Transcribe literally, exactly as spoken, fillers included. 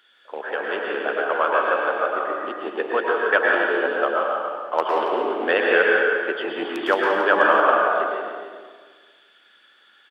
confirmé que la recommandation de la santé publique n'était pas de fermer les restaurants en zone rouge, mais que c'est une décision gouvernementale.